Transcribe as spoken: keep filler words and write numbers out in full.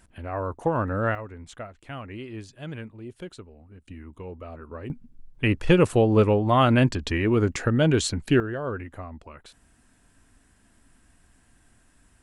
And our coroner out in Scott County is eminently fixable, if you go about it right. A pitiful little non-entity with a tremendous inferiority complex.